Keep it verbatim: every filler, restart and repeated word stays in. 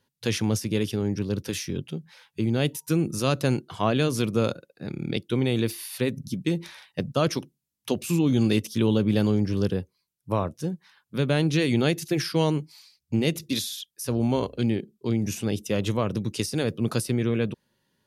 taşıması gereken oyuncuları taşıyordu. Ve United'ın zaten hali hazırda McTominay ile Fred gibi daha çok topsuz oyunda etkili olabilen oyuncuları vardı. Ve bence United'ın şu an net bir savunma önü oyuncusuna ihtiyacı vardı. Bu kesin. Evet, bunu Casemiro ile